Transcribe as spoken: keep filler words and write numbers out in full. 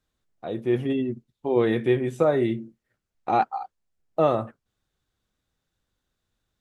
Aí teve, foi, teve isso aí. Ah, ah,